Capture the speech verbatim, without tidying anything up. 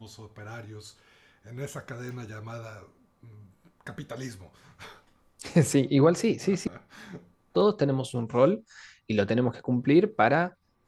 operarios en esa cadena llamada mm, capitalismo. Sí, igual sí, sí, sí. Todos tenemos un rol y lo tenemos que cumplir para